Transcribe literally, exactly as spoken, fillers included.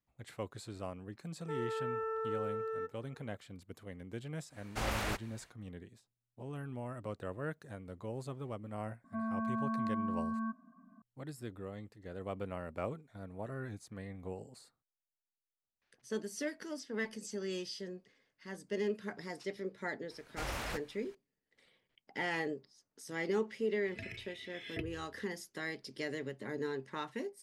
which focuses on reconciliation, healing, and building connections between Indigenous and non-Indigenous communities. We'll learn more about their work and the goals of the webinar and how people can get involved. What is the Growing Together webinar about, and what are its main goals? So the Circles for Reconciliation has been in par- has different partners across the country. And so I know Peter and Patricia, when we all kind of started together with our nonprofits,